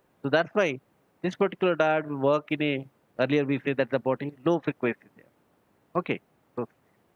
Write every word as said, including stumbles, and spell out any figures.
So that's why this particular diode will work in a, earlier we said that about a low frequency there. Okay. So